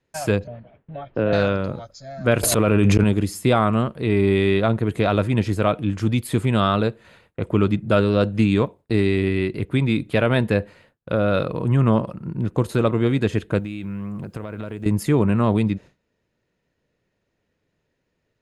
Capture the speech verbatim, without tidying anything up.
Certo, ma certo, eh, ma verso la certo. religione cristiana, e anche perché alla fine ci sarà il giudizio finale, che è quello di- dato da Dio, e, e quindi chiaramente eh, ognuno nel corso della propria vita cerca di mh, trovare la redenzione, no? Quindi